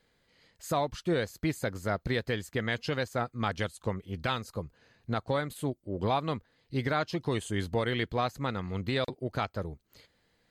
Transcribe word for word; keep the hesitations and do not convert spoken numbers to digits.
Saopštio je spisak za prijateljske mečeve sa Mađarskom i Danskom, na kojem su, uglavnom, igrači koji su izborili plasman na Mundijal u Kataru.